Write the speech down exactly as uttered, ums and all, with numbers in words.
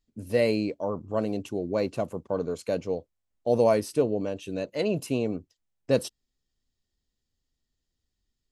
they are running into a way tougher part of their schedule. Although I still will mention that any team that's